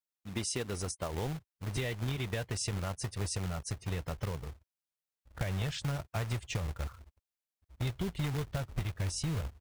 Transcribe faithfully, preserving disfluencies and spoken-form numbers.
Беседа за столом, где одни ребята семнадцать-восемнадцать лет от роду. Конечно, о девчонках. И тут его так перекосило,